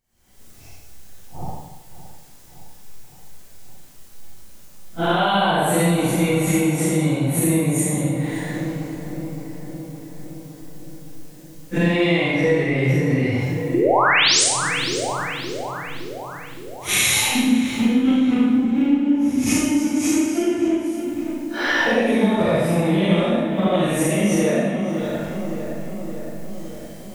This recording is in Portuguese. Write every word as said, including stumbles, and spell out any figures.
Ah, sim, sim, sim, sim, sim, sim. Sim, entendi, entendi. É tipo um perfume, não é? Uma maledicência, é?